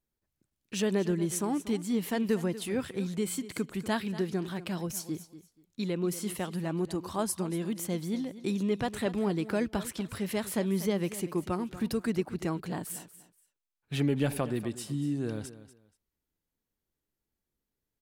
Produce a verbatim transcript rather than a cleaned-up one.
Jeune adolescent, Teddy est fan de voitures et il décide que plus tard il deviendra carrossier. Il aime aussi faire de la motocross dans les rues de sa ville et il n'est pas très bon à l'école parce qu'il préfère s'amuser avec ses copains plutôt que d'écouter en classe. J'aimais bien faire des bêtises.